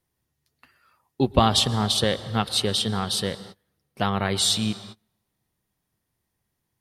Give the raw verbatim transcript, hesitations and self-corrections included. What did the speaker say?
Upa si hna seh, ngakchia si hna seh, tlang rai sit.